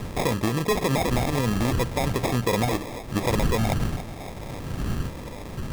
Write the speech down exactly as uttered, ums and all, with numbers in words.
Senti, in questo modo, ma non di importante appunto ormai di formazione